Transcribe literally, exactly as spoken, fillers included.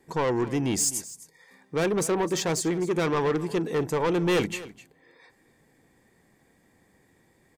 کاربردی نیست. ولی مثلا ماده شصت و یک میگه در مواردی که انتقال ملک